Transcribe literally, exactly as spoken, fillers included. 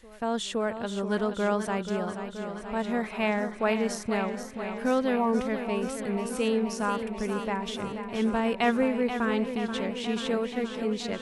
fell short of the little girl's ideal, but her hair, white as snow, curled around her face in the same soft, pretty fashion, and by every refined feature she showed her kinship